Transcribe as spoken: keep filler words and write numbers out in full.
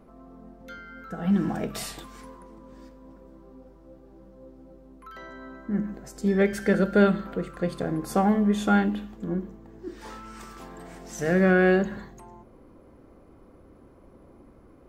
Dynamite. Hm, das T-Rex-Gerippe durchbricht einen Zaun, wie scheint. Hm. Sehr geil.